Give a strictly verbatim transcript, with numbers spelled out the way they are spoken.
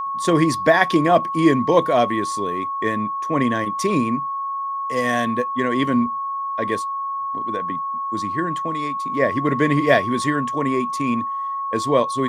so he's backing up Ian Book, obviously, in twenty nineteen. And, you know, even, I guess, what would that be? Was he here in twenty eighteen? Yeah, he would have been. Yeah, he was here in twenty eighteen as well. So